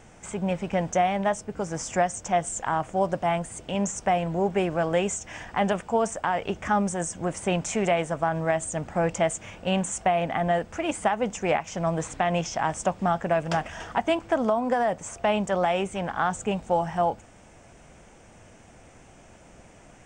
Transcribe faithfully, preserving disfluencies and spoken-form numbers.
Significant day, and that's because the stress tests uh, for the banks in Spain will be released. And of course uh, it comes as we've seen two days of unrest and protests in Spain and a pretty savage reaction on the Spanish uh, stock market overnight. I think the longer that Spain delays in asking for help